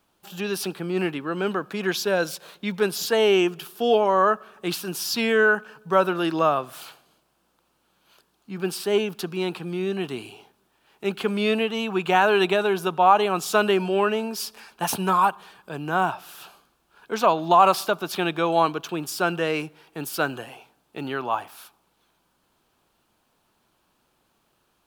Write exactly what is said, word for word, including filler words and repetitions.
to do this in community. Remember, Peter says, you've been saved for a sincere brotherly love. You've been saved to be in community. In community, we gather together as the body on Sunday mornings. That's not enough. There's a lot of stuff that's going to go on between Sunday and Sunday in your life.